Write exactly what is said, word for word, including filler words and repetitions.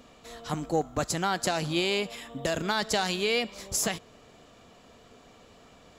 हमको बचना चाहिए, डरना चाहिए, सह